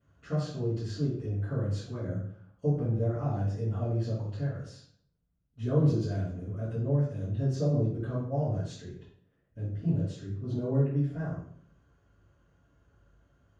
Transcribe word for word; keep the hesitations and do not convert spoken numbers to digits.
trustfully to sleep in Currant Square, opened their eyes in Honeysuckle Terrace. Jones's Avenue at the north end had suddenly become Walnut Street, and Peanut Street was nowhere to be found.